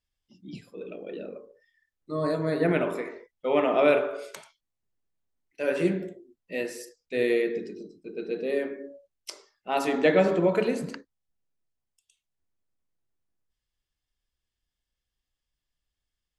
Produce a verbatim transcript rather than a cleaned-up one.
Hijo de la guayada. No, ya me, ya me enojé. Pero bueno, a ver. ¿Te voy a decir? Este... Te, te, te, te, te, te. Ah, sí. ¿Ya acabaste tu bucket list?